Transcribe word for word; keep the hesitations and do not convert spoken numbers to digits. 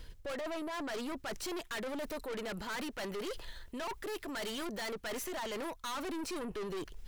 పొడవైన మరియు పచ్చని అడవులతో కూడిన భారీ పందిరి నోక్రెక్ మరియు దాని పరిసరాలను ఆవరించి ఉంటుంది.